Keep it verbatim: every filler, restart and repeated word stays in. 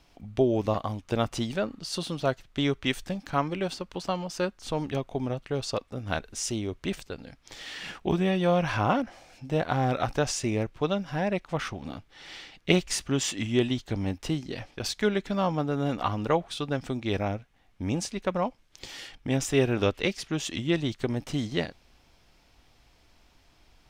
båda alternativen. Så som sagt, B-uppgiften kan vi lösa på samma sätt som jag kommer att lösa den här C-uppgiften nu. Och det jag gör här, det är att jag ser på den här ekvationen. X plus y är lika med tio. Jag skulle kunna använda den andra också, den fungerar minst lika bra. Men jag ser då att x plus y är lika med tio.